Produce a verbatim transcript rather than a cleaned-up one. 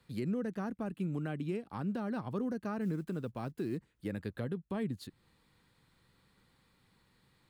என்னோட car parking முன்னாடியே அந்த ஆளு அவரோட காரை நிறுத்தினத பார்த்து எனக்கு கடுப்பாயிடுச்சு.